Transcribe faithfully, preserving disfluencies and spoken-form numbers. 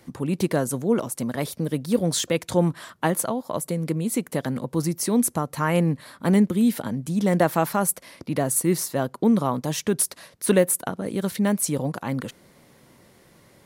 Politiker sowohl aus dem rechten Regierungsspektrum als auch aus den gemäßigteren Oppositionsparteien einen Brief an die Länder verfasst, die das Hilfswerk UNRWA unterstützt, zuletzt aber ihre Finanzierung eingestellt.